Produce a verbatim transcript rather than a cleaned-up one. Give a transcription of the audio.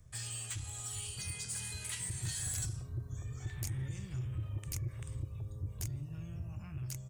Ayun lang. Ayun lang yung ano.